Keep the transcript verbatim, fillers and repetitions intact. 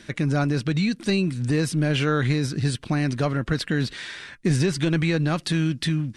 on this, but do you think this measure, his his plans, Governor Pritzker's, is this going to be enough to to